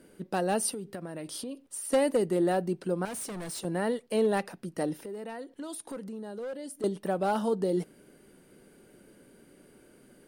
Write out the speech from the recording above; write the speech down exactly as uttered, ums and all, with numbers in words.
El Palacio Itamaraty, sede de la diplomacia nacional en la capital federal, los coordinadores del trabajo del